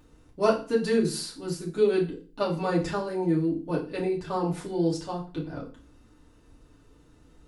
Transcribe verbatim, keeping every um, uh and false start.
What the deuce was the good of my telling you what any tomfools talked about?